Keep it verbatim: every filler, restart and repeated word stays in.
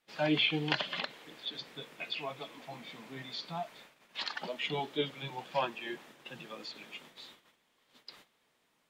It's just that that's where I got them from if you're really stuck. And I'm sure Googling will find you plenty of other solutions.